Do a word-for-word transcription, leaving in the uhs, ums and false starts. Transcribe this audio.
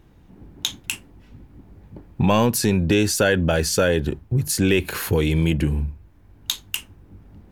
Mountain dey side by side with lake for e middle.